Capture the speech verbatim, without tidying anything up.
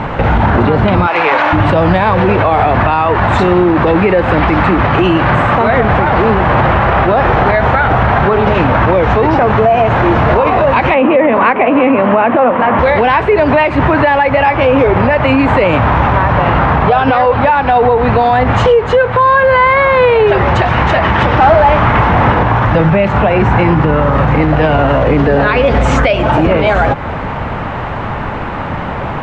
We just came out of here. So now we are about to go get us something to eat. Something to eat. What? Where from? What do you mean? Where food? Put your glasses. What you, I can't hear him. I can't hear him. When I told him, like, when I see them glasses put down like that, I can't hear nothing he's saying. Y'all know, y'all know where we going. Chipotle. Chipotle. The best place in the in the in the United States of America.